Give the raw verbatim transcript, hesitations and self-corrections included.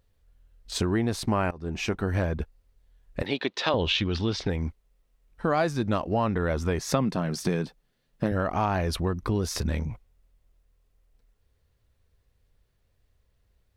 Serena smiled and shook her head, and he could tell she was listening. Her eyes did not wander as they sometimes did, and her eyes were glistening.